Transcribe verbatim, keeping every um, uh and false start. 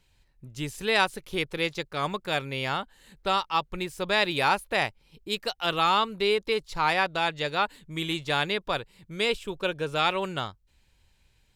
जिसलै अस खेतरे च कम्म करने आं तां अपनी सब्हैरी आस्तै इक अरामदेह् ते छायादार जगह मिली जाने पर में शुकरगुजार होन्नां।